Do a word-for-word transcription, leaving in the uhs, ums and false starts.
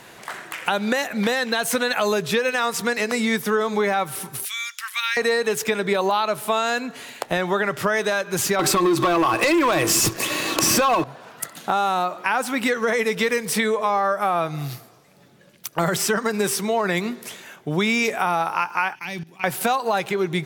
Uh, men, men, that's an, a legit announcement in the youth room. We have food provided. It's going to be a lot of fun, and we're going to pray that the Seahawks don't lose by a lot. Anyways, so uh, as we get ready to get into our um, our sermon this morning, we uh, I, I I felt like it would be